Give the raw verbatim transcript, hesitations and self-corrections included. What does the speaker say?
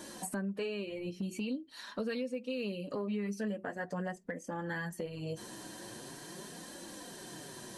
Bastante difícil. O sea, yo sé que obvio esto le pasa a todas las personas, eh,